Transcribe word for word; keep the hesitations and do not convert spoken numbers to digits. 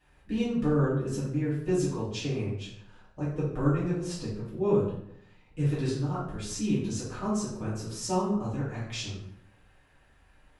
Being burned is a mere physical change, like the burning of a stick of wood, if it is not perceived as a consequence of some other action.